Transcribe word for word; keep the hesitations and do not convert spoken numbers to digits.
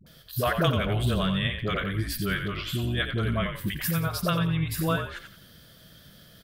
základné rozdelenie, ktoré existuje, to, že sú ľudia, ktorí majú fixné nastavenie mysle